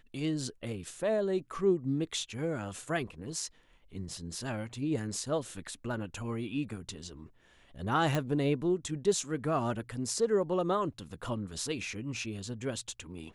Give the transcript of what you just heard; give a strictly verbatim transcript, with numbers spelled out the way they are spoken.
is a fairly crude mixture of frankness, insincerity, and self-explanatory egotism, and I have been able to disregard a considerable amount of the conversation she has addressed to me.